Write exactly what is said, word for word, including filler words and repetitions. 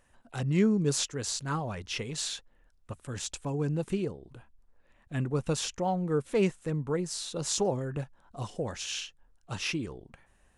A new mistress now I chase, the first foe in the field, and with a stronger faith embrace a sword, a horse, a shield.